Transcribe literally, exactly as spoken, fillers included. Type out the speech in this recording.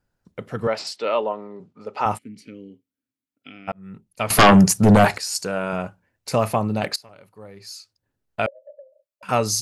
progressed along the path until um, I found the next uh, till I found the next site of grace. Uh, has